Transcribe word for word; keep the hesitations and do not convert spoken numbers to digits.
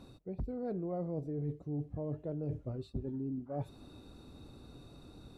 Beth yw'r enw a roddir i grŵp o organebau sydd yn unfath?